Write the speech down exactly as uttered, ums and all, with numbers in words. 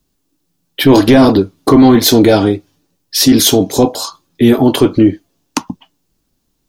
Tu regardes comment ils sont garés, s'ils sont propres et entretenus.